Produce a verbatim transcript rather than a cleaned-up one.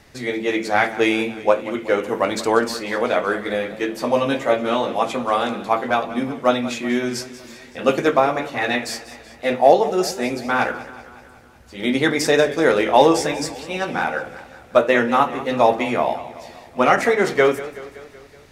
You're going to get exactly what you would go to a running store and see or whatever. You're going to get someone on a treadmill and watch them run and talk about new running shoes and look at their biomechanics, and all of those things matter. So you need to hear me say that clearly. All those things can matter, but they are not the end-all be-all. When our trainers go